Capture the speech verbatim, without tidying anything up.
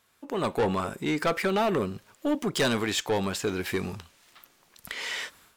όποιον ακόμα ή κάποιον άλλον, όπου και αν βρισκόμαστε, αδερφοί μου.